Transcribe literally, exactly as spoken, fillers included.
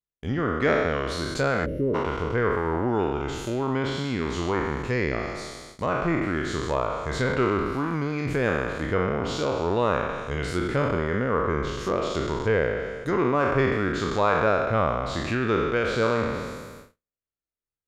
And your gut knows that time is short to prepare for a world that is four missed meals away from chaos. My Patriot Supply has helped over three million families become more self-reliant and is the company Americans trust to prepare. Go to my patriot supply dot com, secure the best-selling